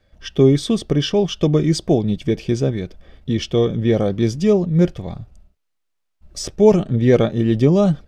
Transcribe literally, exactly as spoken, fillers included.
что Иисус пришел, чтобы исполнить Ветхий Завет, и что вера без дел мертва. Спор «вера или дела»